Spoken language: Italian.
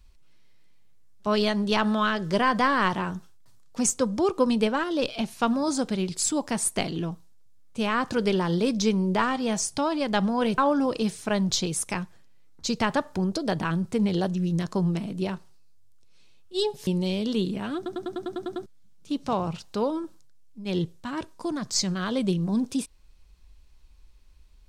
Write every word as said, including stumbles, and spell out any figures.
Poi andiamo a Gradara. Questo borgo medievale è famoso per il suo castello, teatro della leggendaria storia d'amore Paolo e Francesca, citata appunto da Dante nella Divina Commedia. Infine, Elia, ti porto nel Parco Nazionale dei Monti